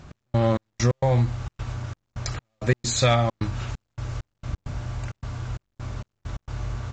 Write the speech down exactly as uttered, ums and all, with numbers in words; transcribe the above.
uh, draw this um,